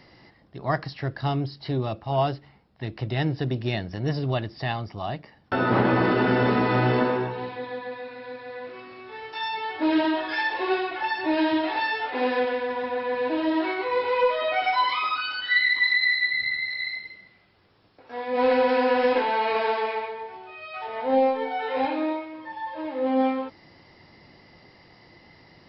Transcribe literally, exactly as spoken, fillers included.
The orchestra comes to a pause, the cadenza begins, and this is what it sounds like.